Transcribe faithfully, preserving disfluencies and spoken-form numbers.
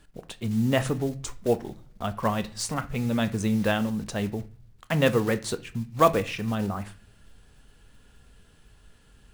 "What ineffable twaddle!" I cried, slapping the magazine down on the table. "I never read such rubbish in my life."